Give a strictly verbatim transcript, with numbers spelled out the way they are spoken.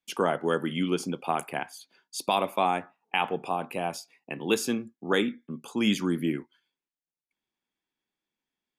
subscribe wherever you listen to podcasts, Spotify, Apple Podcasts, and listen, rate, and please review.